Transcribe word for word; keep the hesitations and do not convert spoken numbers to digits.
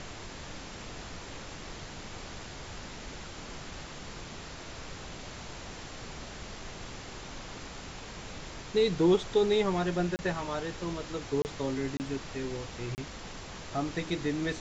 नहीं दोस्त तो नहीं हमारे बनते थे, हमारे तो मतलब दोस्त ऑलरेडी जो थे वो थे ही, हम थे कि दिन में